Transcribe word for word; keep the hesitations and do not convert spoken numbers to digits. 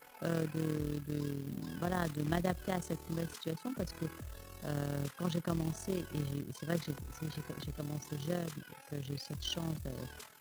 euh, de, de, voilà, de m'adapter à cette nouvelle situation parce que euh, quand j'ai commencé, et j'ai, c'est vrai que j'ai, j'ai, j'ai commencé jeune, que j'ai eu cette chance de,